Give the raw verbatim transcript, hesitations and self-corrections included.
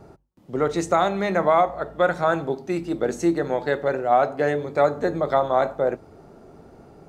बलूचिस्तान में नवाब अकबर ख़ान बुगती की बरसी के मौके पर रात गए मुतअद्दिद मकामात पर